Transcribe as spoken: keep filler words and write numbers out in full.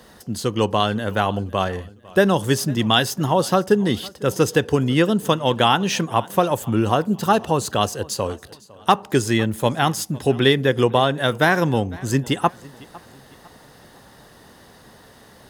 zur globalen Erwärmung bei. Dennoch wissen die meisten Haushalte nicht, dass das Deponieren von organischem Abfall auf Müllhalden Treibhausgas erzeugt. Abgesehen vom ernsten Problem der globalen Erwärmung sind die Ab